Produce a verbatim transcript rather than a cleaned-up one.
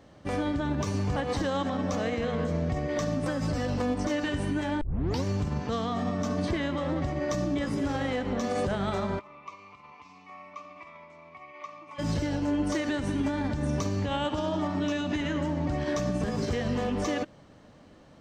Kaçamam hayal, зачем тебе знать то, чего не знает он сам? Зачем тебе знать, кого он любил? Зачем тебе